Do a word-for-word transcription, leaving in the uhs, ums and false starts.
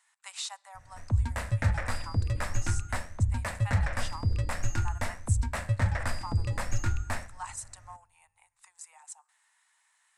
They shed their blood blearily in the counting house, and they defended the shop with that immense fatherland with Lacedaemonian enthusiasm.